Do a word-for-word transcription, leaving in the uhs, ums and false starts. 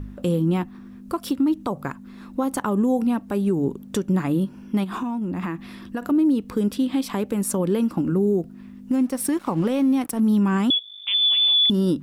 เองเนี่ยก็คิดไม่ตกอะว่าจะเอาลูกเนี่ยไปอยู่จุดไหนในห้องนะคะแล้วก็ไม่มีพื้นที่ให้ใช้เป็นโซนเล่นของลูกเงินจะซื้อของเล่นเนี่ยจะมีไหมนี่